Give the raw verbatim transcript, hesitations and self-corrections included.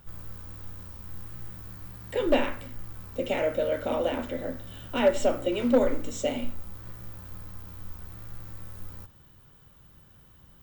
"Come back," the caterpillar called after her. "I have something important to say."